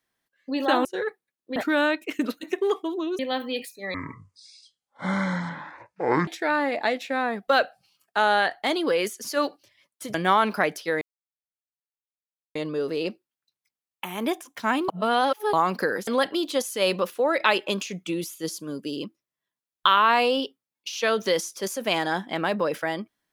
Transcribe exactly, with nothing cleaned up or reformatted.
We love her. We truck like a little loser. We love the experience. I try, I try. But uh, anyways, so it's a non-Criterion movie, and it's kind of bonkers. And let me just say, before I introduce this movie, I showed this to Savannah and my boyfriend.